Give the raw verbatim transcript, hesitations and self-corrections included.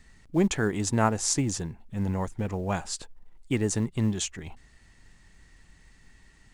Winter is not a season in the North Middle West. It is an industry.